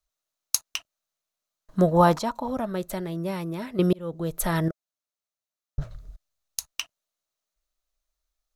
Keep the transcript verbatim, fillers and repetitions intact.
Mũgwanja kũhũra maita na inyanya nĩ mĩrongo ĩtano.